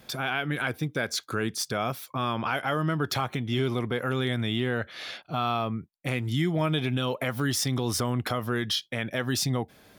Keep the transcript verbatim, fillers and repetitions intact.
I mean, I think that's great stuff. Um, I, I remember talking to you a little bit earlier in the year, um, and you wanted to know every single zone coverage and every single